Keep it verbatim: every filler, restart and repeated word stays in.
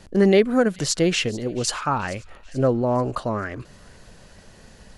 In the neighborhood of the station, it was high and a long climb.